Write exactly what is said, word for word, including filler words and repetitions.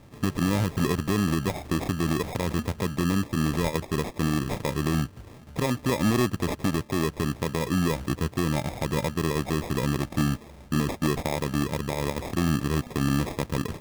يتماهى الأردن لدحض خلل إحراز تقدم في النزاع الفلسطيني الإسرائيلي. ترامب يأمر بتشكيل قوة فضائية لتكون أحد أذرع الجيش الأمريكي من الجيش العربي أربعة وعشرين إلى النسخة